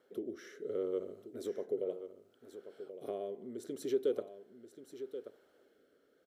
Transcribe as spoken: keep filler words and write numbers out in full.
tu už uh, nezopakovala. nezopakovala. A myslím si, že to je tak. Myslím si, že to je tak.